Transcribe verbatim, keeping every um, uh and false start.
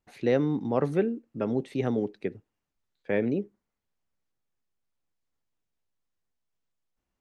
افلام مارفل بموت فيها موت كده، فاهمني؟